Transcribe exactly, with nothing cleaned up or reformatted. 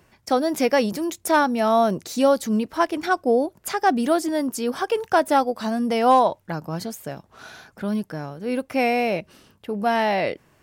저는 제가 이중주차하면 기어 중립 확인하고 차가 미뤄지는지 확인까지 하고 가는데요 라고 하셨어요. 그러니까요. 이렇게 정말